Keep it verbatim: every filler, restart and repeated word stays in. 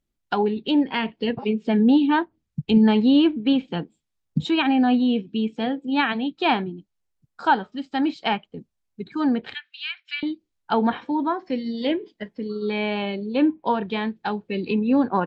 أو ال inactive بنسميها النايف بي سيلز. شو يعني نايف بي سيلز؟ يعني كامنة، خلص لسه مش active، بتكون متخبية في ال أو محفوظة في الليمف في الليمف أورجانز أو في الإميون أورجانز.